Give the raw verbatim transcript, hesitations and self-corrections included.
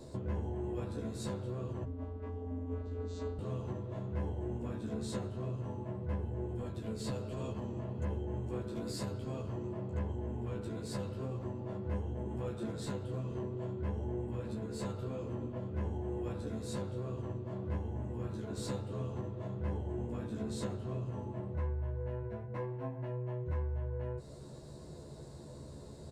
Om Vajra Sattva Om Vajra Sattva Om Vajra Sattva Om Vajra Sattva Om Vajra Sattva Om Vajra Sattva Om Vajra Sattva Om Vajra Sattva Om Vajra Sattva Om Vajra Sattva